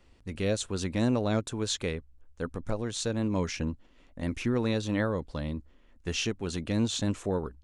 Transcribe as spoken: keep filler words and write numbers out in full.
The gas was again allowed to escape, their propellers set in motion, and purely as an aeroplane, the ship was again sent forward.